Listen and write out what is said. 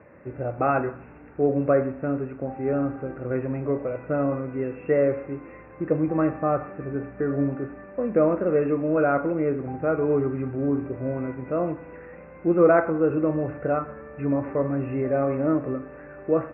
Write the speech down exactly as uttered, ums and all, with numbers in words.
de trabalho, ou algum pai de santo de confiança, através de uma incorporação no guia-chefe, fica muito mais fácil você fazer essas perguntas, ou então através de algum oráculo mesmo, como tarô, jogo de búzios, runas. Então, os oráculos ajudam a mostrar de uma forma geral e ampla o